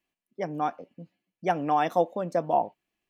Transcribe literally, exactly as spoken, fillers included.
อย่างน้อย อย่างน้อยเขาควรจะบอก